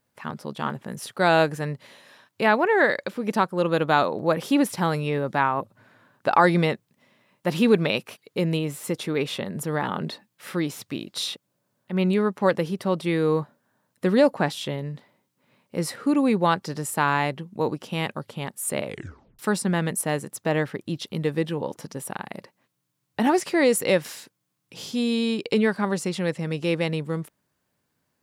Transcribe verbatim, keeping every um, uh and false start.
counsel Jonathan Scruggs. And yeah, I wonder if we could talk a little bit about what he was telling you about the argument that he would make in these situations around free speech. I mean, you report that he told you the real question is, who do we want to decide what we can't or can't say? First Amendment says it's better for each individual to decide. And I was curious if he, in your conversation with him, he gave any room